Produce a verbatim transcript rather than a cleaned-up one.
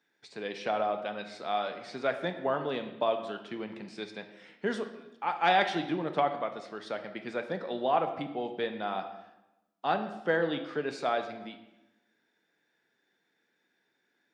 Today, shout out Dennis. Uh, he says, I think Wormley and Buggs are too inconsistent. Here's what I, I actually do want to talk about this for a second, because I think a lot of people have been uh, unfairly criticizing the